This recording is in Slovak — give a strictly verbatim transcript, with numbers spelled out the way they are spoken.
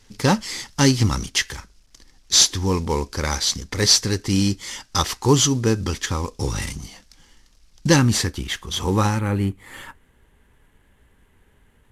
a ich mamička. Stôl bol krásne prestretý a v kozube blčal oheň. Dámy sa tížko zhovárali